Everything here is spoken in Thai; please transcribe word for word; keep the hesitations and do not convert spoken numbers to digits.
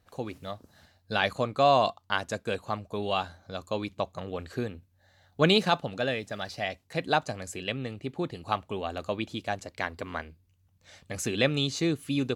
โควิดเนาะหลายคนก็อาจจะเกิดความกลัวแล้วก็วิตกกังวลขึ้นวันนี้ครับผมก็เลยจะมาแชร์เคล็ดลับจากหนังสือเล่มนึงที่พูดถึงความกลัวแล้วก็วิธีการจัดการกับมันหนังสือเล่มนี้ชื่อ Feel the